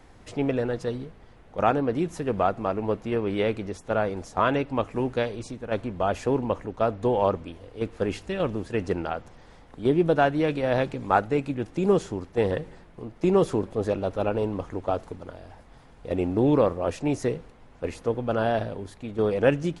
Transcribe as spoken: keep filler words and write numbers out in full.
रोशनी में लेना चाहिए। कुरान मजीद से जो बात मालूम होती है वो ये है कि जिस तरह इंसान एक मखलूक है, इसी तरह की बाशऊर मखलूक़ात दो और भी हैं, एक फरिश्ते और दूसरे जिन्नात। ये भी बता दिया गया है कि मादे की जो तीनों सूरतें हैं, उन तीनों सूरतों से अल्लाह ताला ने इन मखलूक़ात को बनाया है। यानी नूर और रोशनी से फरिश्तों को बनाया है, उसकी जो एनर्जी